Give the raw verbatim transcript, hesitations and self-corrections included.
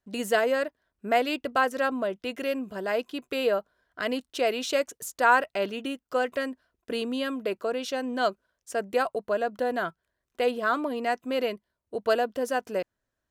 Dzire, मेलिट बाजरा multigrain भलायकी पेय आनी CherishX star LED curtain premium decoration नग सद्या उपलब्ध ना, ते ह्या म्हयन्यात मेरेन उपलब्ध जातले.